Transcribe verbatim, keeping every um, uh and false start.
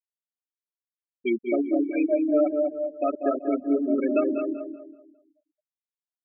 Parte